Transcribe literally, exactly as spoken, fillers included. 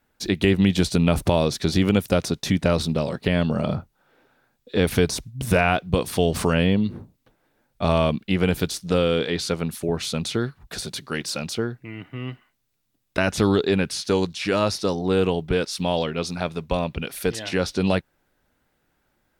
it gave me just enough pause, because even if that's a two thousand dollars camera, if it's that but full frame, um, even if it's the A seven four sensor, because it's a great sensor, mm-hmm. that's a re- and it's still just a little bit smaller. It doesn't have the bump, and it fits yeah. just in like